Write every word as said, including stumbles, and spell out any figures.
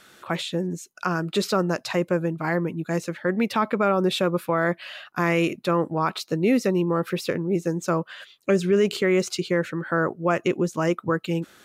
questions um, just on that type of environment. You guys have heard me talk about on the show before. I don't watch the news anymore for certain reasons. So I was really curious to hear from her what it was like working